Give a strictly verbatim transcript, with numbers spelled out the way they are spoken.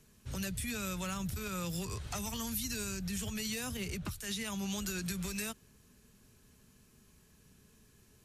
On a pu euh, voilà un peu euh, re- avoir l'envie de, des jours meilleurs et, et partager un moment de, de bonheur.